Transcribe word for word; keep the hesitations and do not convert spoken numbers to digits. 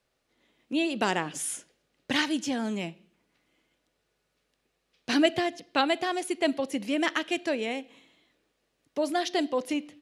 Nie iba raz, pravidelne. Pamätať, pamätáme si ten pocit, vieme, aké to je? Poznáš ten pocit,